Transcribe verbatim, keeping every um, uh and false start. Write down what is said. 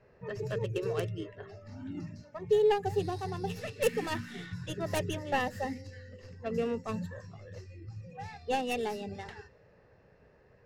Tapos patikim mo kay Tita. Kunti lang kasi baka mamaya hindi ko ma, hindi ko type yung lasa. Lagyan mo pang suka ulit. Yan, yan lang, yan lang.